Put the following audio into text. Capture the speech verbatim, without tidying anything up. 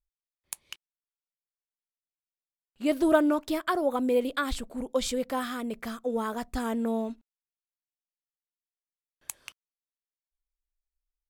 Githurano kia arugamiriri a cukuru ucio gikahanika wa gatano.